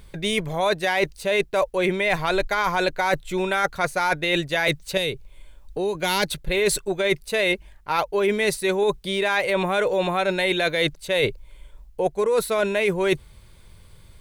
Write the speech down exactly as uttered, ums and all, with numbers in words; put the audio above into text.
यदि भऽ जाइत छै तऽ ओहिमे हल्का हल्का चूना खसा देल जाइत छै, ओ गाछ फ्रेश उगैत छै आ ओहिमे सेहो कीड़ा एम्हर ओम्हर नहि लगैत छै, ओकरोसँ नहि होइत